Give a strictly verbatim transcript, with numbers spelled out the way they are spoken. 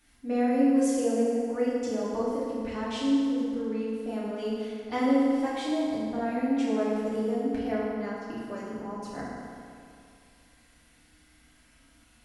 Mary was feeling a great deal both of compassion for the bereaved family and of affectionate and admiring joy for the young pair who knelt before the altar.